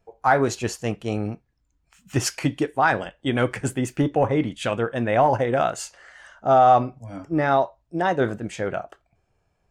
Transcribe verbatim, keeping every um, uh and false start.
I was just thinking this could get violent, you know, because these people hate each other and they all hate us. Um, wow. Now, neither of them showed up.